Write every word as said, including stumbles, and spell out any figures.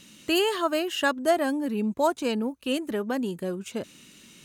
તે હવે શબ્દરંગ રિમ્પોચેનું કેન્દ્ર બની ગયું છે.